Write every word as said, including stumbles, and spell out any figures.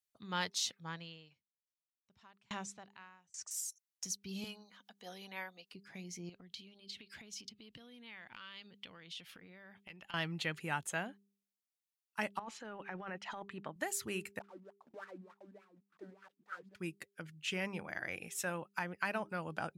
much money. The podcast that asks, does being a billionaire make you crazy, or do you need to be crazy to be a billionaire? I'm Doree Shafrir. And I'm Jo Piazza. I also, I want to tell people this week, that week of January. So I I don't know about